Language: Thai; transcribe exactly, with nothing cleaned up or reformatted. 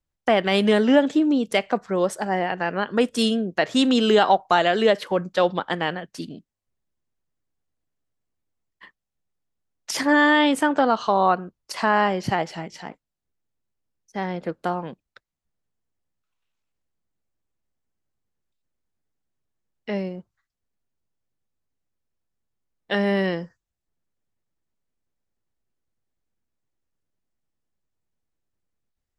แต่ในเนื้อเรื่องที่มีแจ็คกับโรสอะไรอันนั้นอะไม่จริงแต่ที่มีเรือออกไปแล้วเรือชนจมอะอันนั้นอะจริงใช่สร้างตัวละครใช่ใช่ใช่ใช่ใช่ถูกต้องเออเออ